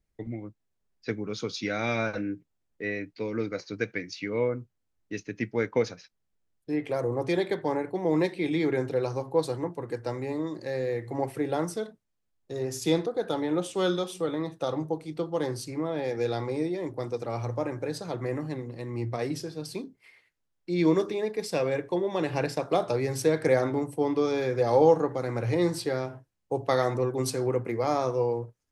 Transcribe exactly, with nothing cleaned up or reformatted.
como seguro social, eh, todos los gastos de pensión y este tipo de cosas. Sí, claro, uno tiene que poner como un equilibrio entre las dos cosas, ¿no? Porque también eh, como freelancer, eh, siento que también los sueldos suelen estar un poquito por encima de, de la media en cuanto a trabajar para empresas, al menos en, en mi país es así. Y uno tiene que saber cómo manejar esa plata, bien sea creando un fondo de, de ahorro para emergencia o pagando algún seguro privado.